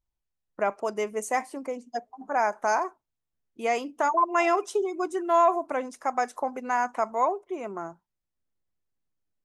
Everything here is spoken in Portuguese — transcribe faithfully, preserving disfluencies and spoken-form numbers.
para poder ver certinho o que a gente vai comprar, tá? E aí, então, amanhã eu te ligo de novo pra gente acabar de combinar, tá bom, prima?